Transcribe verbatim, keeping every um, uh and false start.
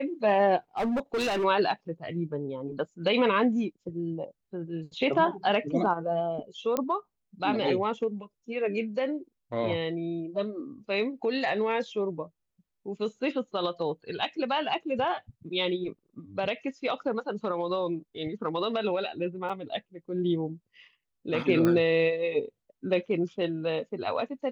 بحب اطبخ كل انواع الاكل تقريبا يعني، بس دايما عندي في ال- في طب الشتاء نوع اركز نوع على الشوربه. بعمل ايه؟ انواع شوربه كتيره جدا اه. يعني، بم- فاهم كل انواع الشوربه. وفي الصيف السلطات. الاكل بقى الاكل ده يعني بركز فيه اكتر مثلا في رمضان، يعني في رمضان بقى اللي هو لا لازم اعمل اكل كل يوم. ايوه لكن ايوه. آه، لكن في ال... في الاوقات التانية